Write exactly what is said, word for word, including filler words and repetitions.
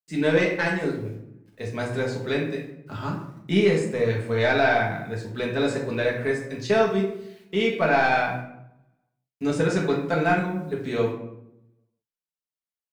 diecinueve años, güey. Es maestra suplente. Ajá. Y este, fue a la, de suplente a la secundaria Crest en Shelby. Y para no hacerse el cuento tan largo, le pidió